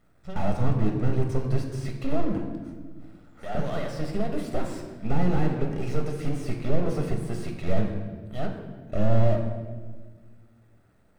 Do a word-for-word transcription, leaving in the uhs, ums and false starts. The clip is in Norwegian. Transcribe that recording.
Er det at han har begynt med en litt sånn dust sykkelhjelm? Ja, jeg synes ikke det er dust, ass. Nei, nei, men ikke sant, det finnes sykkelhjelm, og så finnes det sykkelhjelm. Ja. Eh,